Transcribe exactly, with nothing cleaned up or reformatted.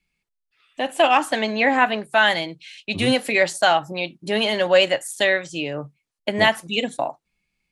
That's so awesome. And you're having fun and you're doing mm-hmm. it for yourself and you're doing it in a way that serves you. And that's beautiful.